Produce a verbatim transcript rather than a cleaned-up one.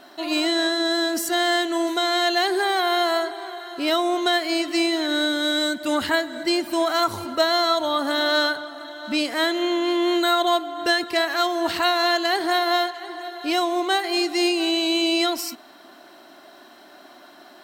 الإنسان ما لها يومئذ تحدث أخبارها بأن ربك أوحى لها يومئذ يصدر